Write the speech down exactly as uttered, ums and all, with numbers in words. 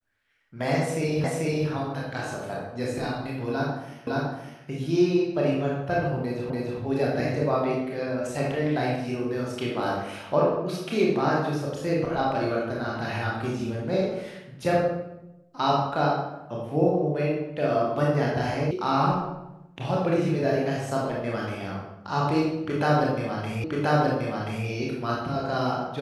मैं से से हम तक का सफर जैसे आपने बोला बोला ये एक परिवर्तन होने होने हो जाता है जब आप एक सेटल्ड लाइफ जी होते हैं उसके बाद। और उसके बाद जो सबसे बड़ा परिवर्तन आता है आपके जीवन में, जब आपका वो मोमेंट बन जाता है, आप बहुत बड़ी जिम्मेदारी का हिस्सा बनने वाले हैं। आप आप एक पिता बनने वाले हैं, पिता बनने वाले हैं, एक माता का